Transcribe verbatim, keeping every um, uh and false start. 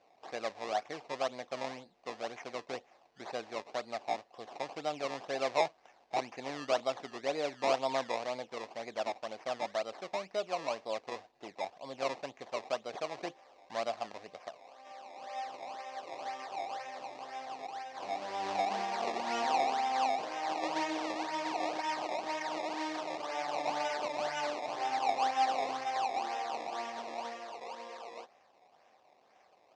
سیلاب‌ها اخیر صحبت میکنیم. گزارش شده که بیش از یازده نفر کشته شدند در اون سیلاب‌ها. همچنین در بخش دیگری از برنامه بحران گرسنگی در افغانستان را بررسی خواهیم کرد و موضوعات دیگر. امیدوارم که فرصت داشته باشید ما را همراهی بفرمایید.